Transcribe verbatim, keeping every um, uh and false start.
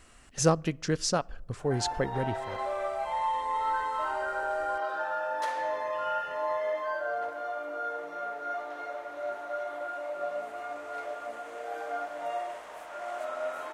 His object drifts up before he's quite ready for it.